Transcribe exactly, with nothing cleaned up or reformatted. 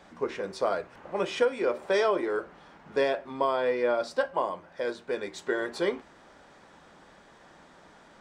push inside. I want to show you a failure that my uh, stepmom has been experiencing.